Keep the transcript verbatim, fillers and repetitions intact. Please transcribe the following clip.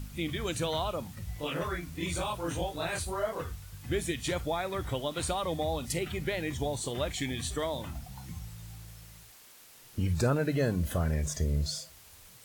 Due until autumn. But hurry, these offers won't last forever. Visit Jeff Weiler Columbus Auto Mall and take advantage while selection is strong. You've done it again, finance teams.